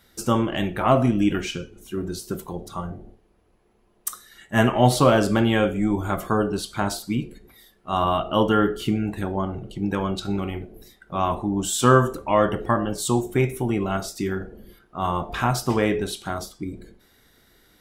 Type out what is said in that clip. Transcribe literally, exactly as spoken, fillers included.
wisdom and godly leadership through this difficult time. And also, as many of you have heard this past week, uh, Elder Kim Dae-won, Kim Dae-won 장로님, uh, who served our department so faithfully last year, uh, passed away this past week.